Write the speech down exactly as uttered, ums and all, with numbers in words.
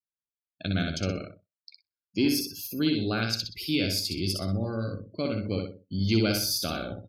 and Manitoba. These three last P S Ts are more quote-unquote U S style,